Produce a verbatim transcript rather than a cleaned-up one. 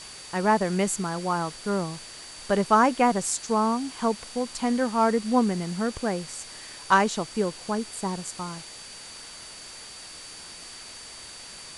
I rather miss my wild girl, but if I get a strong, helpful, tender-hearted woman in her place, I shall feel quite satisfied.